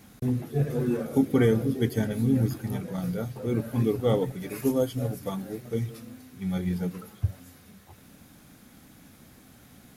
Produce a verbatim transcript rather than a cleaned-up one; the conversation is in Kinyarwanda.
Couple yavuzwe cyane muri muzika nyarwanda kubera urukundo rwabo kugera ubwo baje no gupanga ubukwe nyuma biza gupfa